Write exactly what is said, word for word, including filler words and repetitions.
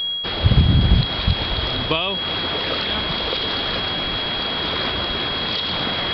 Bo?